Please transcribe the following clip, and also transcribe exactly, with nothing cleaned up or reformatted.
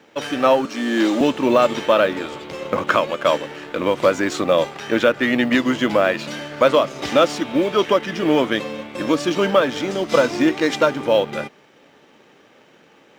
Ao final de O Outro Lado do Paraíso. Não, calma, calma. Eu não vou fazer isso não. Eu já tenho inimigos demais. Mas ó, na segunda eu tô aqui de novo, hein? E vocês não imaginam o prazer que é estar de volta.